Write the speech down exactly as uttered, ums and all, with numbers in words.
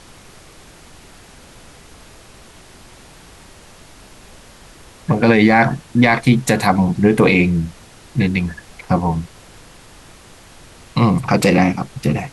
มันก็เลยยากยากที่จะทำด้วยตัวเองนิดนึงครับผมอืมเข้าใจได้ครับเข้าใจได้